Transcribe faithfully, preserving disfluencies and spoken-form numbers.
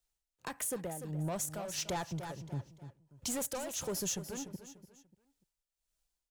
Achse Berlin-Moskau stärken könnten. Dieses deutsch-russische Bündnis